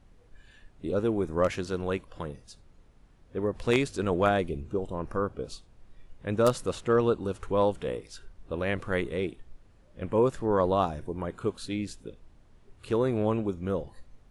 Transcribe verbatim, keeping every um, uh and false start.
the other with rushes and lake plants. They were placed in a wagon built on purpose, and thus the sterlet lived twelve days, the lamprey eight, and both were alive when my cook seized them, killing one with milk,